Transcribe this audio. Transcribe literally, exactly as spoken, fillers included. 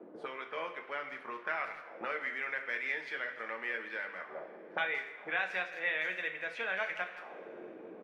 Sobre todo que puedan disfrutar, ¿no? Y vivir una experiencia en la gastronomía de Villa de Merlo. Está bien, gracias. Eh, la invitación acá que está